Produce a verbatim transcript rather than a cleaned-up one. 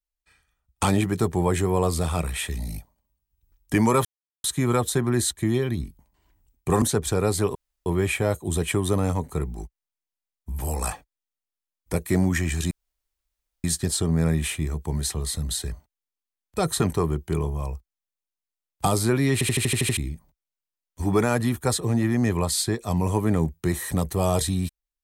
aniž by to považovala za harašení. Ty moravský vrabci byli skvělí. Pron se přerazil o věšák u začouzeného krbu. Vole, taky můžeš říct něco milejšího, pomyslel jsem si. Tak jsem to vypiloval. A zelí je šešší. Hubená dívka s ohnivými vlasy a mlhovinou pych na tváří